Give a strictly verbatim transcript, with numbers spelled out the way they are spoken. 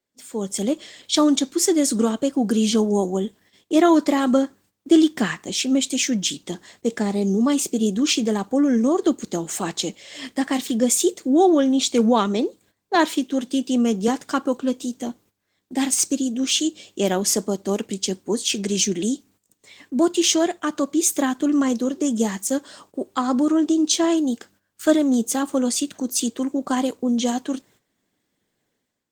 forțele și au început să dezgroape cu grijă oul. Era o treabă delicată și meșteșugită, pe care numai spiridușii de la Polul Nord o puteau face. Dacă ar fi găsit oul niște oameni, l-ar fi turtit imediat ca pe o clătită. Dar spiridușii erau săpători pricepuți și grijulii. Botișor a topit stratul mai dur de gheață cu aburul din ceainic. Fărămița a folosit cuțitul cu care ungea tur-